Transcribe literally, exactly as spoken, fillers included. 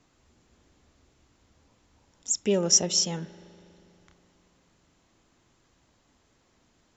спела совсем